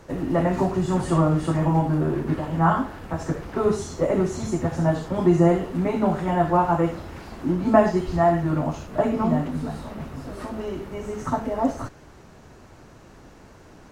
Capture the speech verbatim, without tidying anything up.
La même conclusion sur, sur les romans de, de Karima, parce que eux aussi, elle aussi, ces personnages ont des ailes, mais n'ont rien à voir avec l'image d'Épinal de l'ange. Avec Épinal. Ce sont des, des extraterrestres.